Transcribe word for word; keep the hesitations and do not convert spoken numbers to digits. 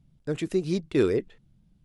Don't you think he'd do it?